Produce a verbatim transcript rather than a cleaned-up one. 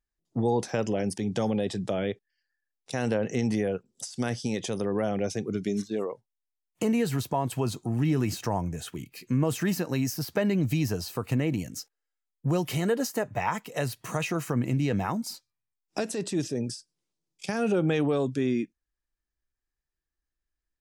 world headlines being dominated by Canada and India smacking each other around, I think would have been zero. India's response was really strong this week, most recently suspending visas for Canadians. Will Canada step back as pressure from India mounts? I'd say two things. Canada may well be